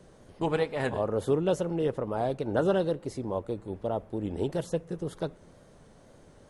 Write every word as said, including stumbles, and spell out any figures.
वो फिर एक अहद है। और रसूलुल्लाह सल्लल्लाहु अलैहि वसल्लम ने यह फरमाया कि नज़र अगर किसी मौके के ऊपर आप पूरी नहीं कर सकते तो उसका